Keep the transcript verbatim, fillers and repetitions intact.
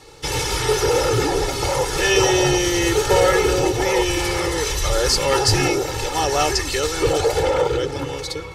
Hey, party over here. Alright, it's R T. Am I allowed to kill them with regular ones too?